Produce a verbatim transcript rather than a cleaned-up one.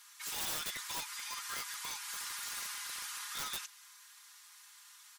Fall out of your boat. You want to grab your boat. Grab it.